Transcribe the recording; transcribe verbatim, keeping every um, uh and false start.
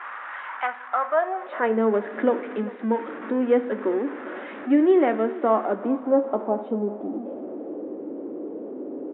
As urban China was cloaked in smoke two years ago, Unilever saw a business opportunity.